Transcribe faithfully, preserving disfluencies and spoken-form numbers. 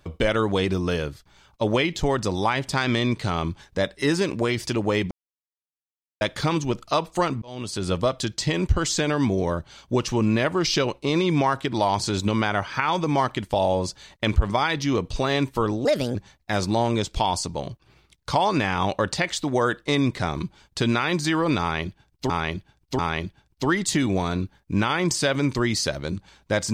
a better way to live, a way towards a lifetime income that isn't wasted away, that comes with upfront bonuses of up to ten percent or more, which will never show any market losses no matter how the market falls, and provide you a plan for living as long as possible. Call now or text the word income to nine zero nine, three two one, nine seven three seven. That's